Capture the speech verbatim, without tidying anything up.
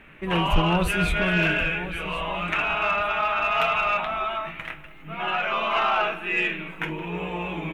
این التماسش کنید مرا از این خون